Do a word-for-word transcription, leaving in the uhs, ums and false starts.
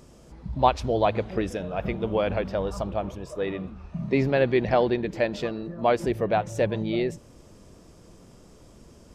much more like a prison. I think the word hotel is sometimes misleading. These men have been held in detention mostly for about seven years.